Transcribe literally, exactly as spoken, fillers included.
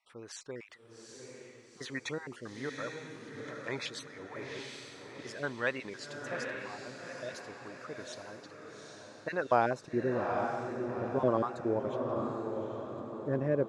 for the state. His return from Europe, anxiously awaited, his unreadiness to testify, festively criticized. Then at last he had arrived, had gone on to Washington, and had